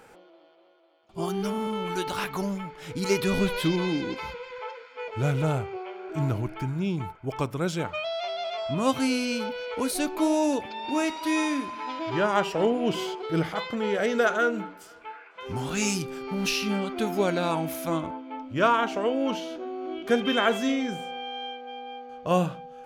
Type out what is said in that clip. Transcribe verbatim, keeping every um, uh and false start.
Oh non, le dragon, il est de retour. لا لا إنه التنين وقد رجع. موري au secours, où es-tu? يا عشعوش الحقني، أين أنت؟ موري mon chien, te voilà enfin. يا عشعوش كلبي العزيز. آه